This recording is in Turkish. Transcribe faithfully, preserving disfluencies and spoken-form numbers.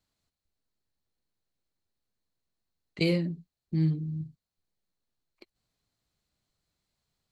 Değil mi? Hmm.